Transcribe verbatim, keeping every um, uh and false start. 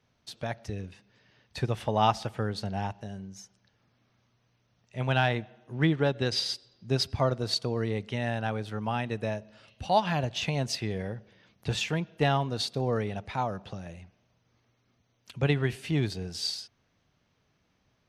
perspective to the philosophers in Athens. And when I reread this, this part of the story again, I was reminded that Paul had a chance here to shrink down the story in a power play, but he refuses.